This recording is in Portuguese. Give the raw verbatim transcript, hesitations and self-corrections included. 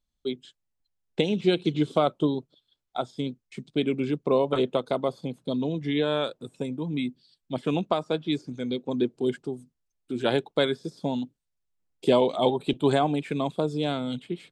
Tem dia que, de fato, assim, tipo período de prova, aí tu acaba, assim, ficando um dia sem dormir. Mas tu não passa disso, entendeu? Quando depois tu, tu já recupera esse sono. Que é algo que tu realmente não fazia antes.